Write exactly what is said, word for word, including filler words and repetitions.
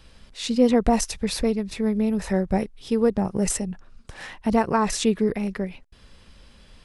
She did her best to persuade him to remain with her, but he would not listen, and at last she grew angry.